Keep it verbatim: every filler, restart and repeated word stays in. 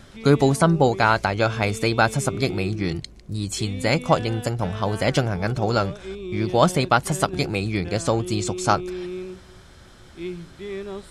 據報新報價大約係四百七十億美元，而前者確認正同後者進行緊討論。如果四百七十億美元嘅數字屬實，